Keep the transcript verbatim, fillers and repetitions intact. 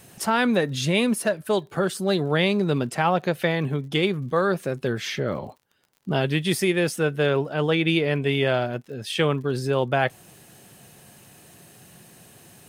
time that James Hetfield personally rang the Metallica fan who gave birth at their show. Now, did you see this? That the a lady in the, uh, the show in Brazil back